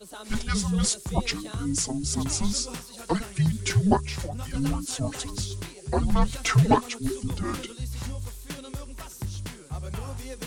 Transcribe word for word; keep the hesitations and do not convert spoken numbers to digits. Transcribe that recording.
Some success, I've been too much for human sources. I left too much with the dead.